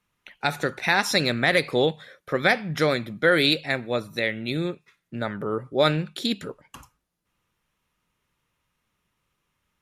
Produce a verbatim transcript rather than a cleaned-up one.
After passing a medical, Prevet joined Bury and was their new number one keeper.